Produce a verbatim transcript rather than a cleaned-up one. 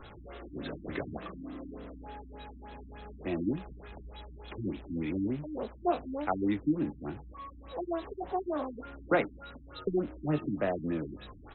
What's up, we got Andy? Andy? How are you feeling, son? Great. So, I have some bad news.